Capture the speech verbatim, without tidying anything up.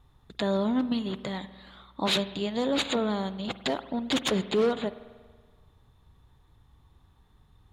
Dictadura militar, o vendiendo a los protagonistas un dispositivo